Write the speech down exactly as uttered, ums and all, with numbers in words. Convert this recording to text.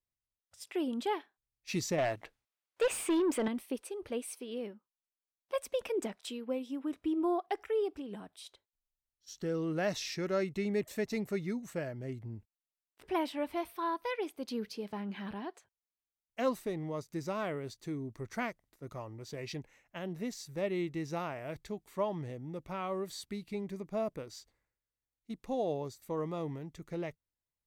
"Stranger," she said, "this seems an unfitting place for you. Let me conduct you where you will be more agreeably lodged." "Still less should I deem it fitting for you, fair maiden." "The pleasure of her father is the duty of Angharad." Elphin was desirous to protract the conversation, and this very desire took from him the power of speaking to the purpose. He paused for a moment to collect.